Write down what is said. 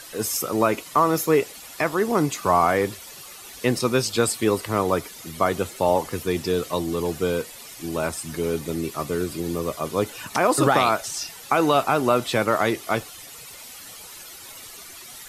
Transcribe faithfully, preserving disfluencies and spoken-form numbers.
like, honestly, everyone tried. And so this just feels kind of like by default because they did a little bit less good than the others, even though the other, like, I also right. thought I love I love Cheddar. I I